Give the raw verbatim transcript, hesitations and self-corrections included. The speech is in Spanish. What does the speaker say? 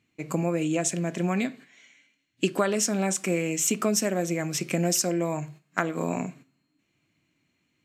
de cómo veías el matrimonio y cuáles son las que sí conservas, digamos, y que no es solo algo